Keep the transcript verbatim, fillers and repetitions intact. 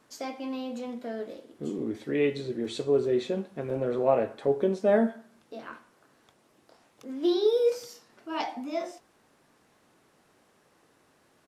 Second age and third age. Ooh, three ages of your civilization. And then there's a lot of tokens there? Yeah. These, right, this